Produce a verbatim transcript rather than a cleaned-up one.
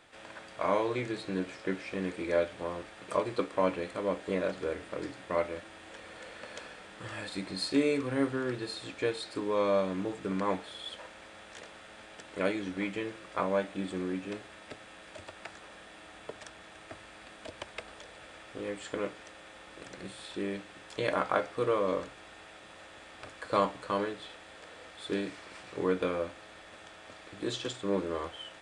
I'll leave this in the description if you guys want. I'll leave the project. How about, yeah, that's better if I leave the project. As you can see, whatever, this is just to uh, move the mouse. Yeah, I use region. I like using region. Yeah, I'm just gonna, let's see. Yeah, I, I put a com comments, see, where the, it's just to move the mouse.